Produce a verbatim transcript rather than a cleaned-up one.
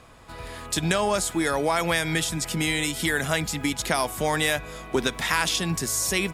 To know us, we are a Y WAM missions community here in Huntington Beach, California, with a passion to save